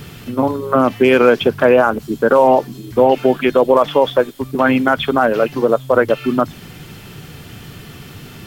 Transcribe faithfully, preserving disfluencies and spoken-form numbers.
non per cercare altri, però dopo che dopo la sosta di tutti i anni in nazionale la Juve è la squadra che ha più nazionale